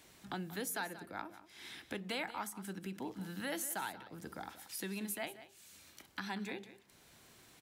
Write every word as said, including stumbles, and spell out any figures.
on this side of the graph, but they're asking for the people this side of the graph. So we're going to say one hundred